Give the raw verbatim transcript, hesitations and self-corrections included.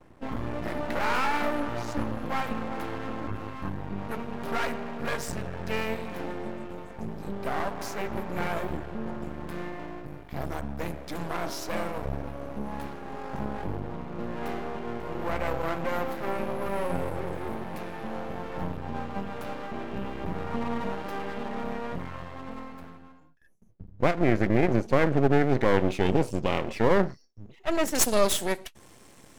The clouds are white, the bright blessed day, the dark sacred night, and I think to myself, what a wonderful world. That music means it's time for the Davis Garden Show. This is Don Shore. And this is Lois Richter.